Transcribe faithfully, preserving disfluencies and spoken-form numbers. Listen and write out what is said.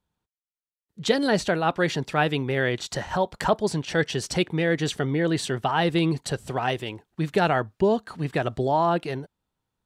Jen and I started Operation Thriving Marriage to help couples and churches take marriages from merely surviving to thriving. We've got our book, we've got a blog, and